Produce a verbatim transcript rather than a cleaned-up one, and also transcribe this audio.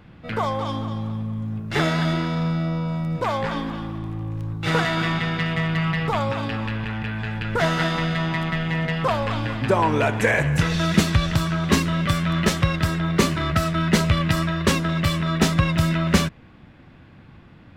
Dans la tête.